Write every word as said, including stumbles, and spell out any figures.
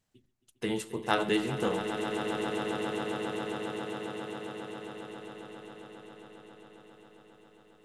Tenho escutado desde então.